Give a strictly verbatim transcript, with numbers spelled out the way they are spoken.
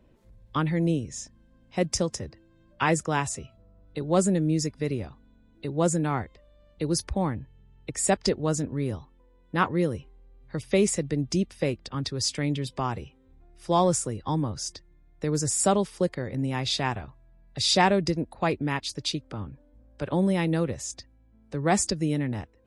On her knees, head tilted, eyes glassy. It wasn't a music video. It wasn't art. It was porn. Except it wasn't real. Not really. Her face had been deep-faked onto a stranger's body. Flawlessly, almost. There was a subtle flicker in the eyeshadow. A shadow didn't quite match the cheekbone. But only I noticed. The rest of the internet,